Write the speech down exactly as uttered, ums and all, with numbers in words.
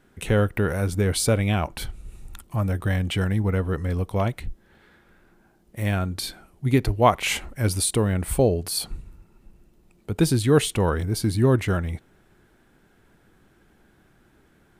character as they're setting out on their grand journey, whatever it may look like. And we get to watch as the story unfolds. But this is your story. This is your journey.